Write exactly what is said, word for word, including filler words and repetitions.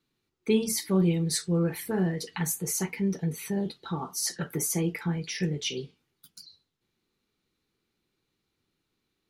These volumes were referred as the second and third parts of the Seikai Trilogy.